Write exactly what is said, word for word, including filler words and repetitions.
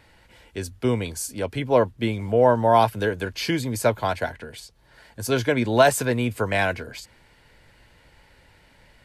is booming. You know, people are being more and more often, they're, they're choosing to be subcontractors. And so there's going to be less of a need for managers.